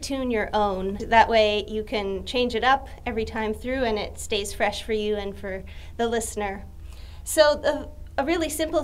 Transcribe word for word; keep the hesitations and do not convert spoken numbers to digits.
Tune your own. That way you can change it up every time through and it stays fresh for you and for the listener. So the, a really simple